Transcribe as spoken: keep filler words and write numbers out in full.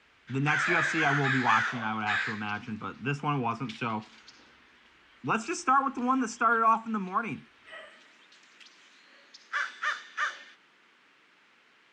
the next U F C I will be watching, I would have to imagine, but this one wasn't. So let's just start with the one that started off in the morning.